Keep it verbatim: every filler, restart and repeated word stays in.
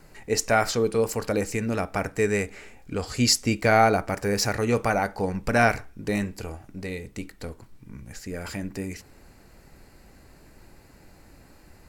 está sobre todo fortaleciendo la parte de logística, la parte de desarrollo para comprar dentro de TikTok. Decía gente...